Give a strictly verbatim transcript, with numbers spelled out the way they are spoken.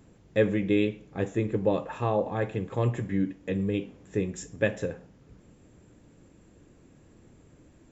Every day, I think about how I can contribute and make things better.